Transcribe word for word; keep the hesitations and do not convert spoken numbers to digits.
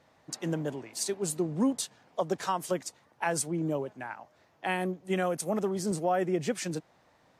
in the Middle East. It was the root of the conflict as we know it now. And, you know, it's one of the reasons why the Egyptians